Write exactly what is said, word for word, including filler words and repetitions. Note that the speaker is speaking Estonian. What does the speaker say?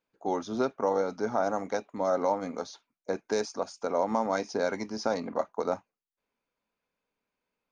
Kuulsused proovivad üha enam kätt moeloomingus, et eestlastele oma maitse järgi disaini pakkuda.